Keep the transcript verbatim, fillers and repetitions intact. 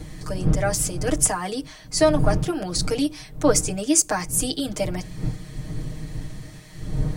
con interossei dorsali sono quattro muscoli posti negli spazi intermettali